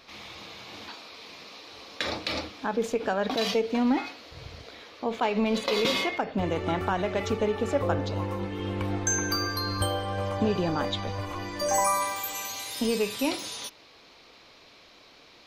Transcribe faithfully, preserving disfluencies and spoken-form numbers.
अब इसे कवर कर देती हूँ मैं और फाइव मिनट्स के लिए इसे पकने देते हैं। पालक अच्छी तरीके से पक जाए मीडियम आंच पे। ये देखिए